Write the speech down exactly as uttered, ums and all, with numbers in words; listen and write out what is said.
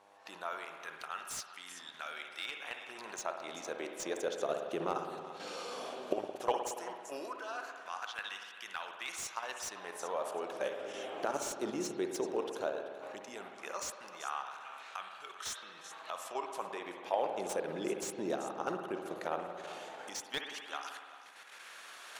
Die neue Intendanz will neue Ideen einbringen, das hat die Elisabeth sehr, sehr stark gemacht. Und trotzdem, oder wahrscheinlich genau deshalb sind wir jetzt so erfolgreich, dass Elisabeth Sobotka mit ihrem ersten Jahr am höchsten Erfolg von David Pound in seinem letzten Jahr anknüpfen kann, ist wirklich klar.